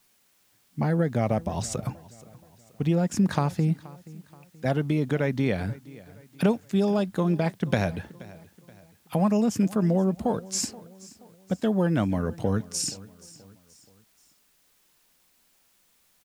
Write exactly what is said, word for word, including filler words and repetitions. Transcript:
Myra got up also. Would you like some coffee? That would be a good idea. I don't feel like going back to bed. I want to listen for more reports. But there were no more reports.